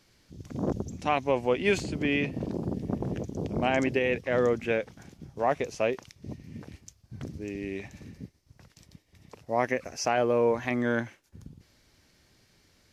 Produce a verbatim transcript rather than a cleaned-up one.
top of what used to be the Miami-Dade Aerojet rocket site. The rocket silo hangar